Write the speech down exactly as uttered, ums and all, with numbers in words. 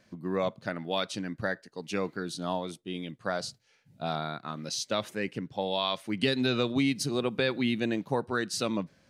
who grew up kind of watching Impractical Jokers and always being impressed uh, on the stuff they can pull off. We get into the weeds a little bit. We even incorporate some of